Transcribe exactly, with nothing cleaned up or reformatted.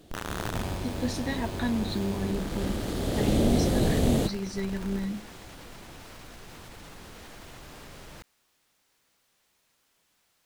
Iṭṭes-d aɛeqqa n uzemmur yewwin, rrif-nnes d rrif n uzegza yeḍman.